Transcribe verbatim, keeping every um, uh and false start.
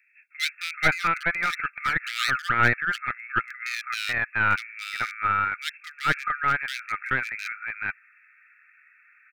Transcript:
I saw many other bicycle riders, of course, and, uh, you know, uh, bicycle riders are really good in that.